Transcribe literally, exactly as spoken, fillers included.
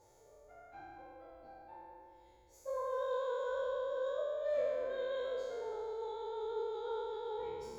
Silent night.